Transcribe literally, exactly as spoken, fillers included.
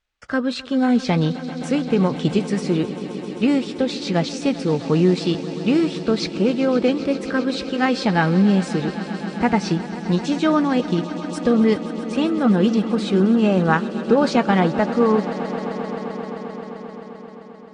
株式会社についても記述する。劉仁氏が施設を保有し、劉仁京葉電鉄株式会社が運営する。ただし、日常の駅、勤む、線路の維持保守運営は同社から委託を受け